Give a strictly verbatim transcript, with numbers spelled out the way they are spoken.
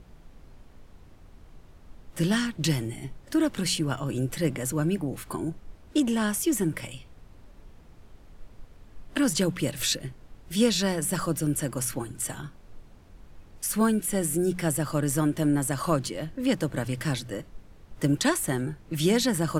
Dla Jenny, która prosiła o intrygę z łamigłówką. I dla Susan Kay. Rozdział pierwszy. Wieże zachodzącego słońca. Słońce znika za horyzontem na zachodzie, wie to prawie każdy. Tymczasem wieże zachodzącego